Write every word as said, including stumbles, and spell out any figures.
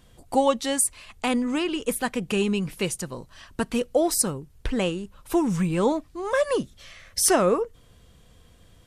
gorgeous, and really it's like a gaming festival. But they also play for real money. So